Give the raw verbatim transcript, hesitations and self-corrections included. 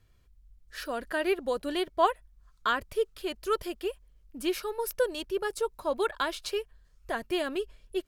সরকারের বদলের পর আর্থিক ক্ষেত্র থেকে যে সমস্ত নেতিবাচক খবর আসছে তাতে আমি একটু হতাশ হয়ে পড়েছি।